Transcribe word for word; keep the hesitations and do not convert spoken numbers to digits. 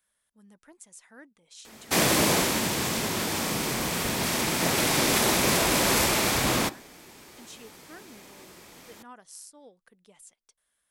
When the princess heard this, she turned. And she had firmly believed that not a soul could guess it.